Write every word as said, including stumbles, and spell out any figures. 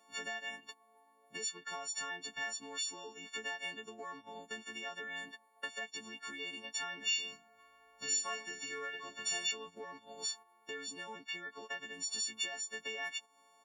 For that end, this would cause time to pass more slowly for that end of the wormhole than for the other end, effectively creating a time machine. Despite the theoretical potential of wormholes, there is no empirical evidence to suggest that they actually